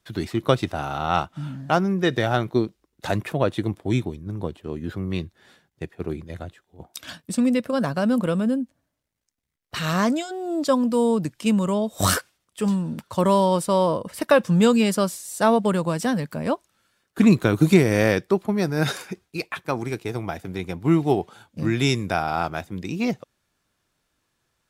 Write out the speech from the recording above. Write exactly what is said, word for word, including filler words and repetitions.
수도 있을 것이다. 음. 라는 데 대한 그 단초가 지금 보이고 있는 거죠. 유승민 대표로 인해 가지고. 유승민 대표가 나가면 그러면은 반윤 정도 느낌으로 확 좀 걸어서 색깔 분명히 해서 싸워보려고 하지 않을까요? 그러니까요. 그게 또 보면은 이게 아까 우리가 계속 말씀드린 게 물고 물린다 예. 말씀드린 이게